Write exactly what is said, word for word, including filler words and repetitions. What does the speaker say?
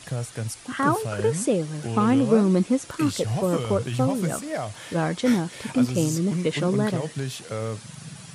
Ganz gut How gefallen. Could a sailor find room in his pocket hoffe, for a portfolio large enough to contain also an official letter? Äh,